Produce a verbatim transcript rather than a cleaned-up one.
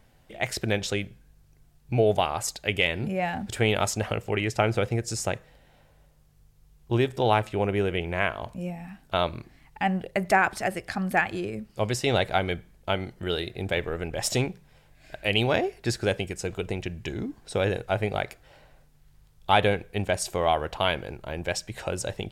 exponentially more vast again yeah. between us now and forty years time. So I think it's just like, live the life you want to be living now. Yeah. Um, and adapt as it comes at you. Obviously, like I'm a, I'm really in favor of investing anyway, just because I think it's a good thing to do. So I, I think like I don't invest for our retirement. I invest because I think